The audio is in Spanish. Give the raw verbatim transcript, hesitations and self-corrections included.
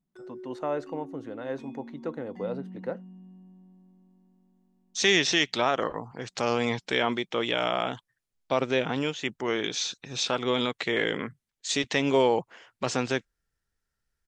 ¿Tú, tú sabes cómo funciona eso un poquito que me puedas explicar? Sí, sí, claro. He estado en este ámbito ya un par de años y pues es algo en lo que sí tengo bastante